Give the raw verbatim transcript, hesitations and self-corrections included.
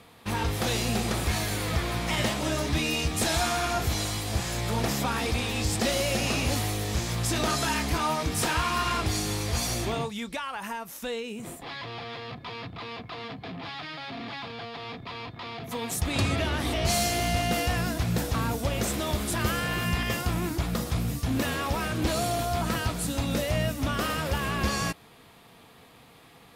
Have faith, and it will be tough. Gonna fight each day till I'm back on top. Well, you gotta have faith. Full speed ahead, I waste no time. Now I know how to live my life.